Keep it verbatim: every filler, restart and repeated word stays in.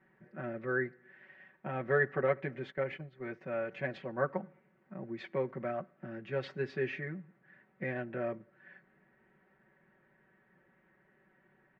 uh, very, uh, very productive discussions with uh, Chancellor Merkel. Uh, we spoke about uh, just this issue, and um,